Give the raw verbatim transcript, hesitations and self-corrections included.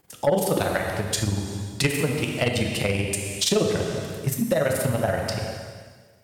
also directed to differently educate children. Isn't there a similarity?